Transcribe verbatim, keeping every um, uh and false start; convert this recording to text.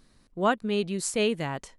What made you say that?